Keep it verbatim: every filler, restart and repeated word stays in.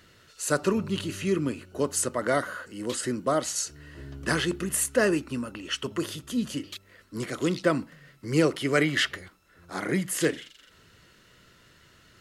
Сотрудники фирмы «Кот в сапогах» и его сын Барс даже и представить не могли, что похититель не какой-нибудь там мелкий воришка, а рыцарь.